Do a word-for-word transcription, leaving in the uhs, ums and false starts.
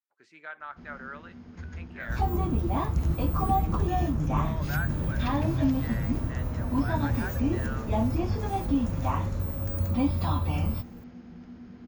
because he got knocked out early. The pink hair. 현재입니다. 에코만 코리아입니다. Oh, that's what. 다음 정류소는 오사마테스 양재 수능학교입니다. This stop is